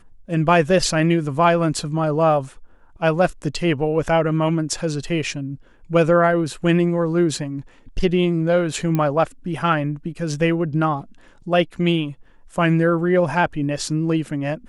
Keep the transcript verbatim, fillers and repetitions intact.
and by this I knew the violence of my love. I left the table without a moment's hesitation, whether I was winning or losing, pitying those whom I left behind because they would not, like me, find their real happiness in leaving it.